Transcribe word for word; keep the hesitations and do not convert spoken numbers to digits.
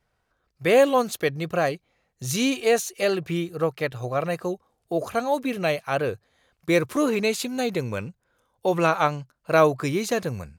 बे लन्चपेडनिफ्राय G S L V rocket हगारनायखौ अख्राङाव बिरनाय आरो बेरफ्रुहैनायसिम नायदोंमोन, अब्ला आं राव गैयै जादोंमोन।